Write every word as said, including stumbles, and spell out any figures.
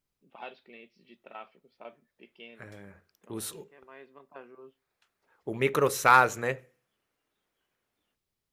vários clientes de tráfego, sabe? Pequeno. É, então, os, é mais vantajoso. O micro SaaS, né?